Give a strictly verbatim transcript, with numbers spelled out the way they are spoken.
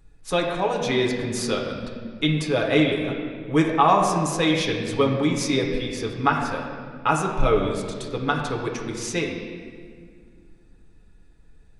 Psychology is concerned, inter alia, with our sensations when we see a piece of matter, as opposed to the matter which we see.